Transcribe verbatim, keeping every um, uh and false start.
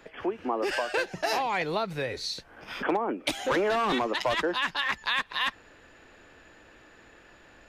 next week, motherfucker. Oh, I love this. Come on, bring it on, motherfucker.